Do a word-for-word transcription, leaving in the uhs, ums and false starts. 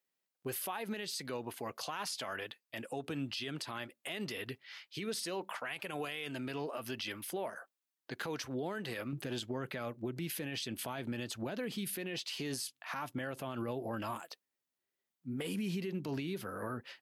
With five minutes to go before class started and open gym time ended, he was still cranking away in the middle of the gym floor. The coach warned him that his workout would be finished in five minutes, whether he finished his half marathon row or not. Maybe he didn't believe her, or